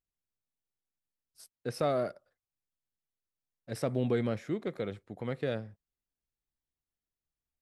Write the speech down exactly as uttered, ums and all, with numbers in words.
Essa, essa bomba aí machuca, cara? Tipo, como é que é?